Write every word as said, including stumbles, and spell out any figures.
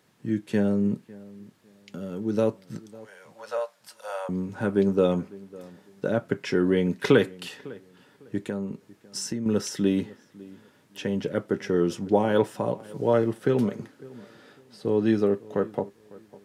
you can uh, without without um, having the the aperture ring click, you can seamlessly change apertures while while filming. So these are quite pop